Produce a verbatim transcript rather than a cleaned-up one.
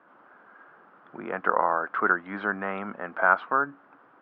We enter our Twitter username and password.